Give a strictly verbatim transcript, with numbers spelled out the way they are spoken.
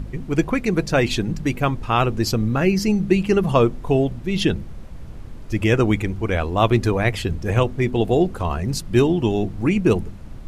with a quick invitation to become part of this amazing beacon of hope called Vision. Together we can put our love into action to help people of all kinds build or rebuild them.